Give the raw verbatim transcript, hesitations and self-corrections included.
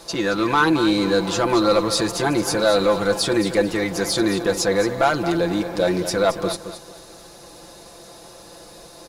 Sì, da domani, da, diciamo dalla prossima settimana, inizierà l'operazione di cantierizzazione di Piazza Garibaldi, la ditta inizierà a